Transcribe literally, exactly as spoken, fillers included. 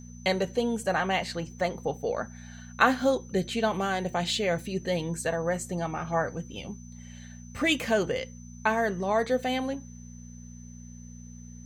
and the things that I'm actually thankful for. I hope that you don't mind if I share a few things that are resting on my heart with you. Pre-COVID, our larger family,